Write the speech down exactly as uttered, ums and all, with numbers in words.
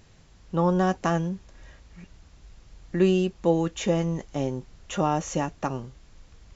Lorna Tan Lui Pao Chuen and Chau Sik Ting